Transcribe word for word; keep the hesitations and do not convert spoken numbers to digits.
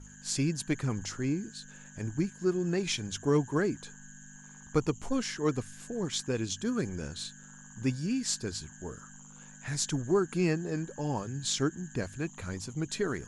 Seeds become trees, and weak little nations grow great. But the push or the force that is doing this, the yeast as it were, has to work in and on certain definite kinds of material.